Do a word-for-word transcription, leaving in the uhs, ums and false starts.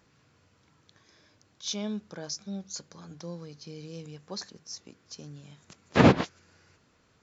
чем проснуться плодовые деревья после цветения